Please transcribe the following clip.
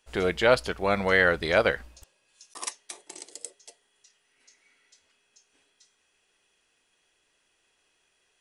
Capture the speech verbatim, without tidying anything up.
to adjust it one way or the other.